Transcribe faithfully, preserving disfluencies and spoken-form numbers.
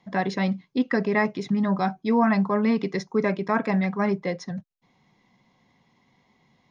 kommentaari sain, ikkagi rääkis minuga, ju olen kolleegidest kuidagi targem ja kvaliteetsem.